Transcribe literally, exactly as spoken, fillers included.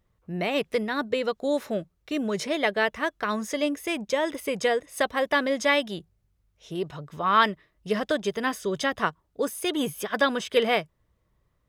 मैं इतना बेवकूफ हूँ कि मुझे लगा था काउंसलिंग से जल्द से जल्द सफलता मिल जाएगी। हे भगवान, यह तो जितना सोचा था उससे भी ज़्यादा मुश्किल है।